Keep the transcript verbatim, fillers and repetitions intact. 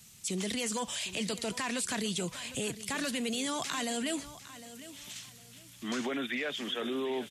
del riesgo, el doctor Carlos Carrillo. Eh, Carlos, bienvenido a la W. Muy buenos días, un saludo